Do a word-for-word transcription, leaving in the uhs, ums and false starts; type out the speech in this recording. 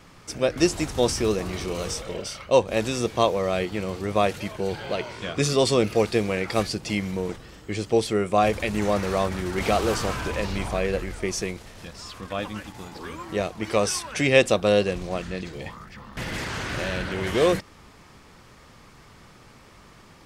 But this takes more skill than usual, I suppose. Oh, and this is the part where I, you know, revive people. Like, yeah. This is also important when it comes to team mode. You're supposed to revive anyone around you, regardless of the enemy fire that you're facing. Yes, reviving people is good. Yeah, because three heads are better than one anyway. And here we go.